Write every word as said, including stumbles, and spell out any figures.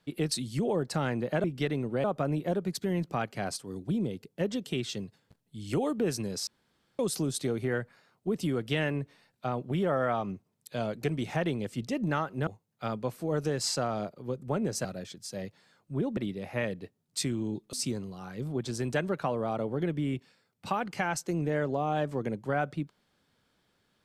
It's your time to edit getting read up on the EdUp Experience podcast, where we make education your business. Host Lustio here with you again. Uh, we are um, uh, going to be heading, if you did not know uh, before this, uh, when this out, I should say, we'll be to head to Ocean Live, which is in Denver, Colorado. We're going to be podcasting there live. We're going to grab people